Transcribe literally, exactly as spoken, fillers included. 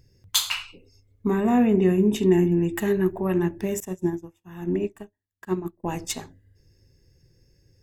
Malawi ndio nchi inayojulikana kuwa na pesa zinazofahamika kama kwacha.